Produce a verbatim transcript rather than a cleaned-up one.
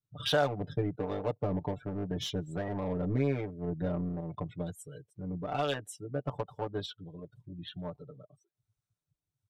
עכשיו הוא מתחיל להתעורר עוד פעם, מקום שמונה בשזם העולמי, וגם מקום שבע עשרה אצלנו בארץ, ובטח עוד חודש כבר לא תוכלו לשמוע את הדבר הזה.